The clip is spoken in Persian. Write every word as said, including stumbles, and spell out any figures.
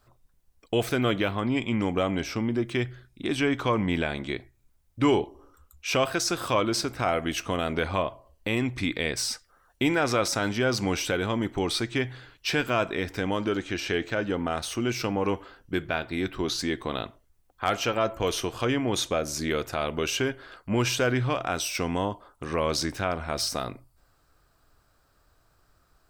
افت ناگهانی این نمره هم نشون میده که یه جای کار میلنگه. دو، شاخص خالص ترویج کننده ها ان پی اس. این نظرسنجی از مشتری ها میپرسه که چقدر احتمال داره که شرکت یا محصول شما رو به بقیه توصیه کنن. هر چقدر پاسخهای مثبت زیادتر باشه، مشتری ها از شما راضی تر هستند.